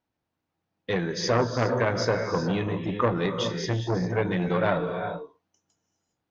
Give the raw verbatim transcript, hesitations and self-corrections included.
El South Arkansas Community College se encuentra en El Dorado.